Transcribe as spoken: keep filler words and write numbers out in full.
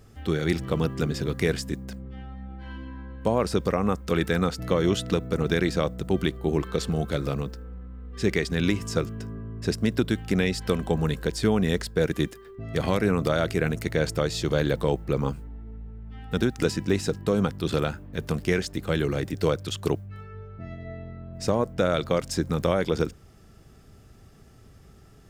juttu ja vilka mõtlemisega Kerstit. Paar sõbrannat olid ennast ka just lõppenud erisaate publiku hulka smuugeldanud. See käis neil lihtsalt, sest mitu tükki neist on kommunikatsioonieksperdid ja harjunud ajakirjanike käest asju välja kauplema. Nad ütlesid lihtsalt toimetusele, et on Kersti Kaljulaidi toetusgrupp. Saate ajal kartsid nad aeglaselt